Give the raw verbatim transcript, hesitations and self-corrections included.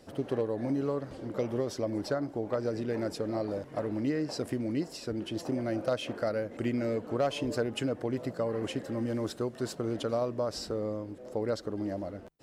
Tuturor românilor, un călduros la mulți ani, cu ocazia Zilei Naționale a României, să fim uniți, să ne cinstim înaintașii care, prin curaj și înțelepciune politică, au reușit în o mie nouă sute optsprezece la Alba să făurească România mare.